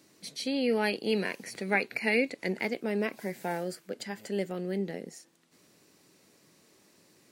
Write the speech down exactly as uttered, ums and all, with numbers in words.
G U I Emacs to write code and edit my macro files which have to live on Windows.